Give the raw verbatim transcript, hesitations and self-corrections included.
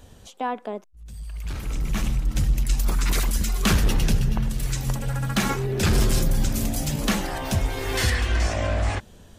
Start करते।